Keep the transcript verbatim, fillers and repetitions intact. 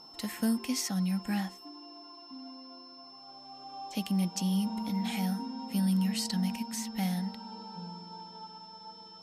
to focus on your breath. Taking a deep inhale, feeling your stomach expand.